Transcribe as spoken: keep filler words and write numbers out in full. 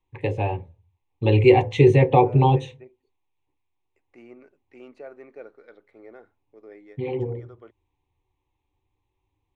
कैसा है? बल्कि अच्छे से टॉप यार नॉच। देख, तीन तीन चार दिन का रख, रखेंगे ना, वो तो यही है, छुट्टियां तो पड़ी।